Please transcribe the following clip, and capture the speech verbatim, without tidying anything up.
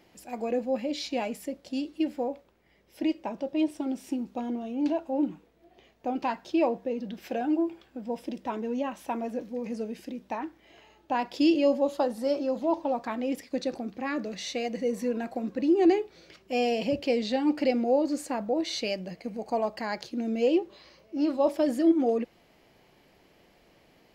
Agora eu vou rechear isso aqui e vou fritar. Tô pensando se empano ainda ou não. Então, tá aqui, ó, o peito do frango. Eu vou fritar meu, ia assar, mas eu vou resolver fritar. Tá aqui e eu vou fazer, e eu vou colocar neles que eu tinha comprado, ó, cheddar, vocês viram na comprinha, né? É, requeijão cremoso, sabor cheddar, que eu vou colocar aqui no meio e vou fazer um molho.